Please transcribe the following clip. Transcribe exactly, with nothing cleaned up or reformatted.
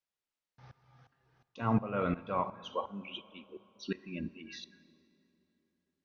Down below in the darkness were hundreds of people, sleeping in peace.